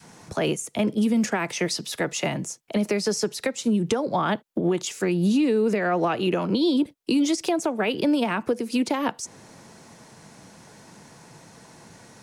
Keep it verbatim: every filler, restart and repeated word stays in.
place and even tracks your subscriptions. And if there's a subscription you don't want, which for you, there are a lot you don't need, you can just cancel right in the app with a few taps.